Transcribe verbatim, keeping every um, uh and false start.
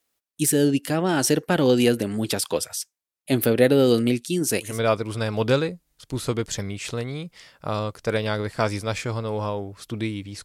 y se dedicaba a hacer parodias de muchas cosas. En febrero de dos mil quince můžeme dát různé modely, způsoby přemýšlení, které nějak vychází z našeho know-how, studií, výzkumu.